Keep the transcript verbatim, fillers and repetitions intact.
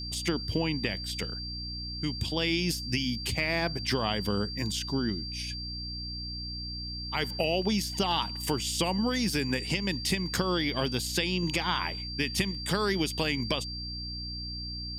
Buster Poindexter, who plays the cab driver in Scrooge. I've always thought for some reason that him and Tim Curry are the same guy, that Tim Curry was playing Buster.